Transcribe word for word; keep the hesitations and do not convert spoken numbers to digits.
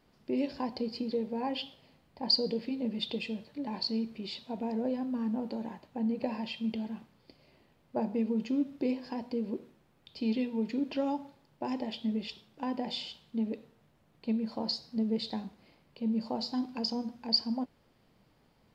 به خط تیره وجد تصادفی نوشته شد لحظه پیش و برایم معنا دارد و نگهش می‌دارم و به وجود به خط و... تیره وجود را بعدش نوشت بعدش نو... که می‌خواست نوشتم که می‌خواستم از آن از همان